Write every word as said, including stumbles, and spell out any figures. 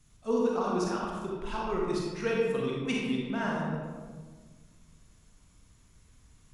Oh, that I was out of the power of this dreadfully wicked man!